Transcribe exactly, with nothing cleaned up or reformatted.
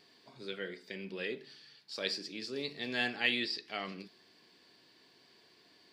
has a very thin blade, slices easily. And then I use um,